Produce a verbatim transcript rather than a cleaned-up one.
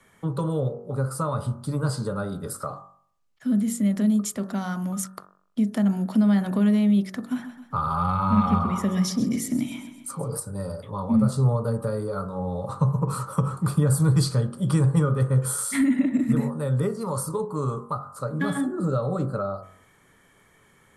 本当もうお客さんはひっきりなしじゃないですか。そうですね。土日とか、もうすこ言ったらもうこの前のゴールデンウィークとか、もう結構ああ、忙しいですね。そうですね。まあうん。私も大体あの休みにしか行けないので、でもね、レジもすごく、まあ、そうか今セルフあが多いから